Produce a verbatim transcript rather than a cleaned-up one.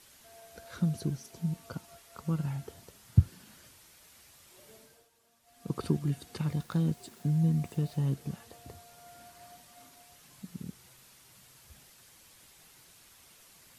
خمسة وستين أكبر عدد. اكتب لي في التعليقات من فات هذا العدد.